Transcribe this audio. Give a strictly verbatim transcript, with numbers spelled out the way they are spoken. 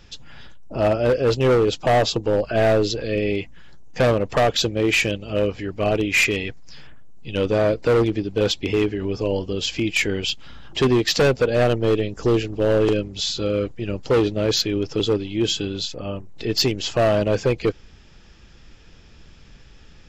uh, as nearly as possible as a kind of an approximation of your body shape. You know, that that'll give you the best behavior with all of those features. To the extent that animating collision volumes, uh, you know, plays nicely with those other uses, um, it seems fine. I think if